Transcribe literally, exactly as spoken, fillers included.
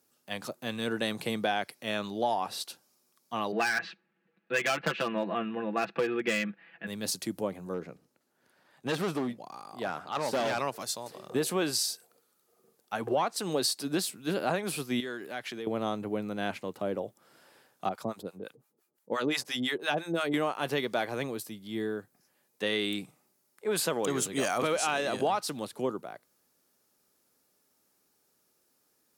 and and Notre Dame came back and lost on a last. They got a touchdown on, on one of the last plays of the game, and they missed a two point conversion. And this was the wow. Yeah, I don't. So, yeah, I don't know if I saw that. This was. I Watson was this, this. I think this was the year. Actually, they went on to win the national title. Uh, Clemson did, or at least the year. I don't know. You know, what, I take it back. I think it was the year they. It was several it years was, ago. Yeah, but, uh, yeah. Watson was quarterback.